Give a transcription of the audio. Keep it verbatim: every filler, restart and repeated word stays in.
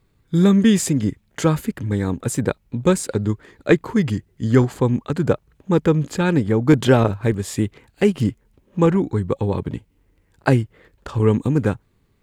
ꯂꯝꯕꯤꯁꯤꯡꯒꯤ traffic ꯃꯌꯥꯝ ꯑꯁꯤꯗ bus ꯑꯗꯨ ꯑꯩꯈꯣꯏꯒꯤ ꯌꯧꯐꯝ ꯑꯗꯨꯗ ꯃꯇꯝꯆꯥꯅ ꯌꯧꯒꯗ꯭ꯔꯥ ꯍꯥꯏꯕꯁꯤ ꯑꯩꯒꯤ ꯃꯔꯨꯑꯣꯏꯕ ꯑꯋꯥꯕꯅꯤ꯫ ꯑꯩ ꯊꯧꯔꯝ ꯑꯃꯗ